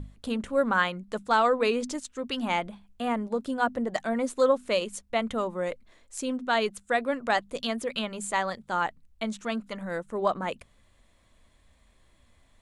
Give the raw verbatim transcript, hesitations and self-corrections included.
came to her mind, the flower raised its drooping head, and, looking up into the earnest little face bent over it, seemed by its fragrant breath to answer Annie's silent thought, and strengthen her for what might.